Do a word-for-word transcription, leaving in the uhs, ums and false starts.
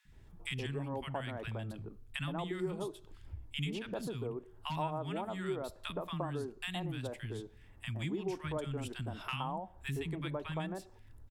a general partner at Clementum, and I'll be your host. In each episode, I'll have one of Europe's top founders and investors, and we will try to understand how they think about climate,